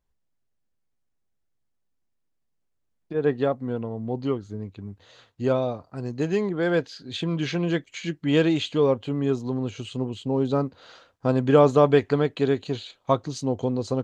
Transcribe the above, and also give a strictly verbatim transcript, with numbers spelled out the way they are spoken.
Gerek yapmıyorsun ama modu yok seninkinin. Ya hani dediğin gibi evet, şimdi düşününce küçücük bir yere işliyorlar tüm yazılımını, şusunu busunu, o yüzden hani biraz daha beklemek gerekir. Haklısın o konuda, sana